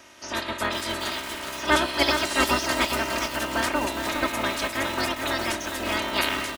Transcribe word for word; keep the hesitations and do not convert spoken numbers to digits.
Satu kali ini, selalu memiliki terobosan dan inovasi terbaru untuk memanjakan para pelanggan setianya.